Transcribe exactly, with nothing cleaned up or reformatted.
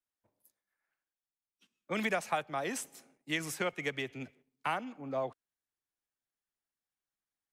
Und wie das halt mal ist, Jesus hört die Gebete an und auch